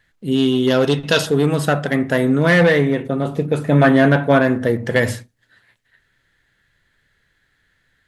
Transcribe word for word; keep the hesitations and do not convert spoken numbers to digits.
y ahorita subimos a treinta y nueve y el pronóstico es que mañana cuarenta y tres.